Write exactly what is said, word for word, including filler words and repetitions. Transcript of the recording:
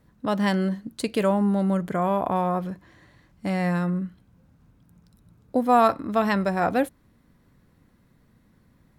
vad hen tycker om och mår bra av. Eh, och vad, vad hen behöver.